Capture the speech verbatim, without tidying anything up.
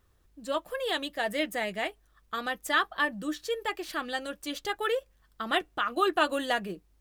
যখনই আমি কাজের জায়গায় আমার চাপ আর দুশ্চিন্তাকে সামলানোর চেষ্টা করি, আমার পাগল পাগল লাগে!